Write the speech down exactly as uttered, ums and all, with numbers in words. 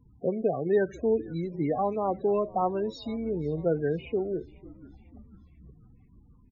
本表列出以里奥纳多·达文西命名的人事物。